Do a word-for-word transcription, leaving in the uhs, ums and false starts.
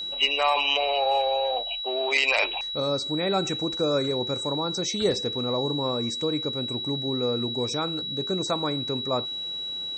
Dinamo cu Inel. Spuneai la început că e o performanță și este până la urmă istorică pentru clubul lugojan. De când nu s-a mai întâmplat?